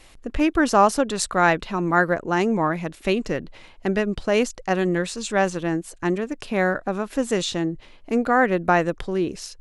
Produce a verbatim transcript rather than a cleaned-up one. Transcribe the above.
The papers also described how Margaret Langmore had fainted and been placed at a nurse's residence under the care of a physician and guarded by the police.